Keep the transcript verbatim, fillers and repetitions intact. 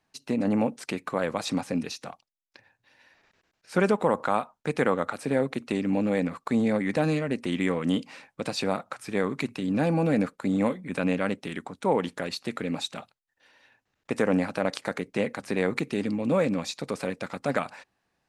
して何も付け加えはしませんでした。それどころか、ペテロが割礼を受けている者への福音を委ねられているように、私は割礼を受けていない者への福音を委ねられていることを理解してくれました。ペテロに働きかけて割礼を受けている者への使徒とされた方が、